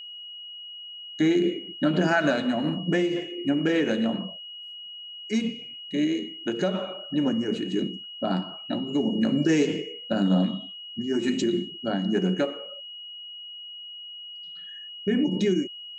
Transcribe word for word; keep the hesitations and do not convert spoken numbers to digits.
Cái nhóm thứ hai là nhóm B. Nhóm B là nhóm ít cái đợt cấp nhưng mà nhiều triệu chứng, và nhóm cuối cùng nhóm D là nhóm nhiều triệu chứng và nhiều đợt cấp. Với mục tiêu